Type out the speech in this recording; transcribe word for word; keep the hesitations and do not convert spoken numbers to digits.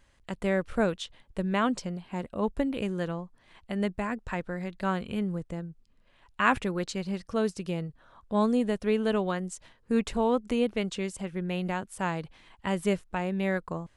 At their approach, the mountain had opened a little, and the bagpiper had gone in with them, after which it had closed again. Only the three little ones who told the adventures had remained outside, as if by a miracle.